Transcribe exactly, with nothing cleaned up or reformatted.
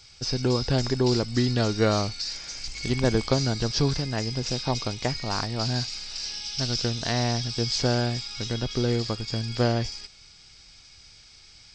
Sẽ đưa thêm cái đuôi là bê en giê thì chúng ta được có nền trong suốt thế này, chúng ta sẽ không cần cắt lại các bạn ha. Nó Ctrl A, Ctrl C, Ctrl W và Ctrl V.